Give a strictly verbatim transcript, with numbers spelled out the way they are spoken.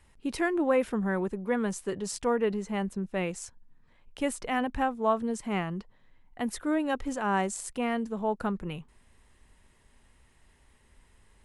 He turned away from her with a grimace that distorted his handsome face, kissed Anna Pavlovna's hand, and screwing up his eyes, scanned the whole company.